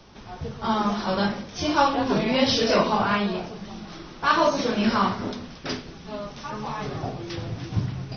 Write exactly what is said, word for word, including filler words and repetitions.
嗯，好的。七号雇主约十九号阿姨。八号雇主您好。呃，八号阿姨。